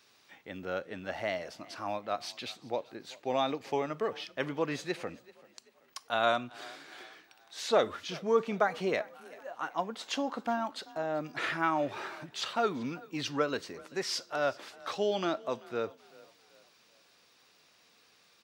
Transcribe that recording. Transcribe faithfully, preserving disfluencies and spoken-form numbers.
in the in the hairs. That's how. That's just what it's what I look for in a brush. Everybody's different. Um, so, just working back here, I, I want to talk about um, how tone is relative. This uh, corner of the